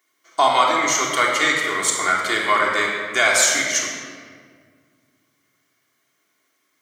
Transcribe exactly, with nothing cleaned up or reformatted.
آماده می شد تا کیک درست کند که وارد دستشویی شد.